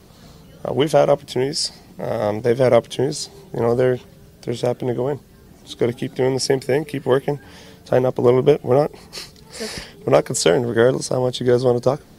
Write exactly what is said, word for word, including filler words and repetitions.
Uh, we've had opportunities. Um, they've had opportunities. You know, they're they're just happen to go in. Just got to keep doing the same thing, keep working, tighten up a little bit. We're not we're not concerned, regardless how much you guys want to talk.